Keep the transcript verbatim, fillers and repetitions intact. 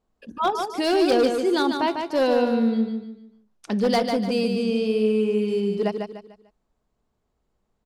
Je pense qu'il y a aussi l'impact euh, de la, des, des- de la